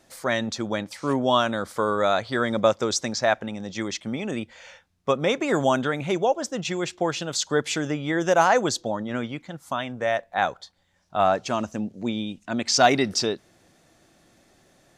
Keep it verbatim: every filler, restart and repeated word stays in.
friend who went through one or for uh, hearing about those things happening in the Jewish community. But maybe you're wondering, hey, what was the Jewish portion of Scripture the year that I was born? You know, you can find that out. Uh, Jonathan, we, I'm excited to,